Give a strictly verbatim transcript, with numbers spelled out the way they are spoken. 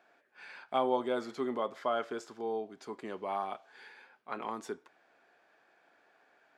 Uh, well, guys, we're talking about the Fire Festival. We're talking about unanswered